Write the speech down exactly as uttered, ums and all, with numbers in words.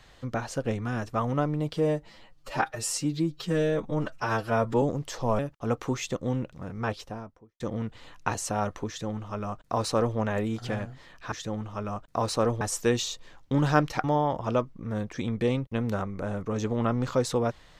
بحث قیمت و اونم اینه که تأثیری که اون عقبه اون تا حالا پشت اون مکتب، پشت اون اثر، پشت اون حالا آثار هنری اه. که پشت اون حالا آثار هستش، اون هم ما حالا تو این بین نمیدونم راجع به اونم میخوای صحبت